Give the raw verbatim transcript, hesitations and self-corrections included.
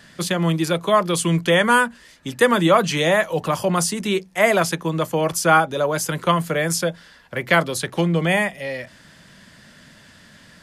Siamo in disaccordo su un tema. Il tema di oggi è Oklahoma City è la seconda forza della Western Conference. Riccardo, secondo me è